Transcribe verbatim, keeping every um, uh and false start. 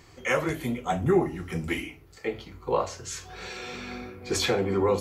everything I knew you can be. Thank you, Colossus. Just trying to be the world's